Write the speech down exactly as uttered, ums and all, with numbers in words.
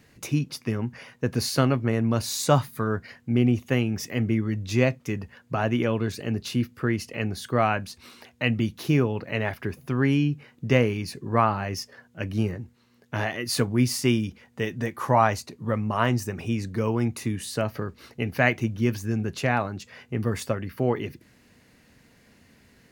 teach them that the Son of Man must suffer many things and be rejected by the elders and the chief priests and the scribes and be killed, and after three days rise again. Uh, so we see that, that Christ reminds them he's going to suffer. In fact, he gives them the challenge in verse thirty-four. If